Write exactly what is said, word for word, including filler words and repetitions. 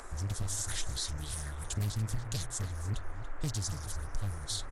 wonderful freshness in the air which made him forget for the moment his desires were pious.